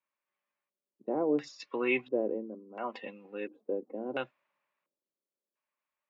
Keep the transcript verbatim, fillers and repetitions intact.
Taoists believe that in the mountain lives the god of